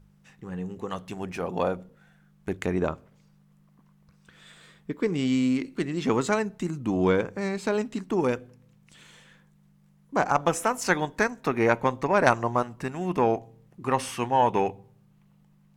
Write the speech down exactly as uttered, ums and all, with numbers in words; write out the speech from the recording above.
rimane comunque un ottimo gioco, eh, per carità. E quindi, quindi dicevo, Silent Hill due, eh, Silent Hill due, beh, abbastanza contento che a quanto pare hanno mantenuto grosso modo